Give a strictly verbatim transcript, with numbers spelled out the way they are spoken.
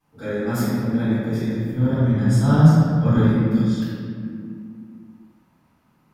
que además se encuentran especies de flora amenazadas o relictos.